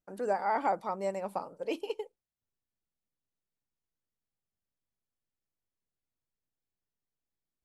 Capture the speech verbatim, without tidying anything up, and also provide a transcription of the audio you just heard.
住在洱海旁边那个房子里。